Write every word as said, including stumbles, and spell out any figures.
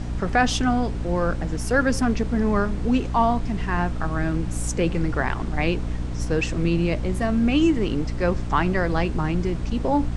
professional or as a service entrepreneur, we all can have our own stake in the ground, right? Social media is amazing to go find our like-minded people